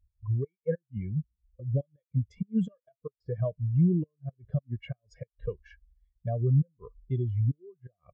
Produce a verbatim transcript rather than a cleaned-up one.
great interview, one that continues our efforts to help you learn how to become your child's head coach. Now remember, it is your job